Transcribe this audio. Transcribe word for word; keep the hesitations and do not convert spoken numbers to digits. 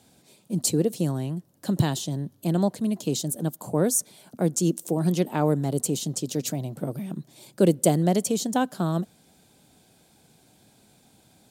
intuitive healing, compassion, animal communications, and of course, our deep four hundred hour meditation teacher training program. Go to den meditation dot com.